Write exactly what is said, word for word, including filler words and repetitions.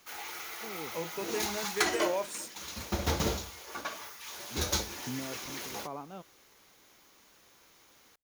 Eu tô terminando de ver The Office. Não, não, não vou falar não.